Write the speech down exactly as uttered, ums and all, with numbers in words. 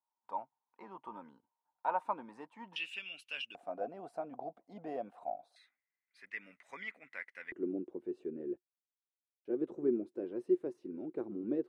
temps et d'autonomie. À la fin de mes études, j'ai fait mon stage de fin d'année au sein du groupe I B M France. C'était mon premier contact avec le monde professionnel. J'avais trouvé mon stage assez facilement car mon maître